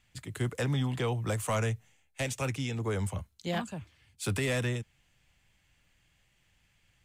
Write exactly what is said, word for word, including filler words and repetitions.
skal købe alle mulige julegaver på Black Friday. Ha' en strategi, inden du går hjemmefra. Ja. Okay. Så det er det.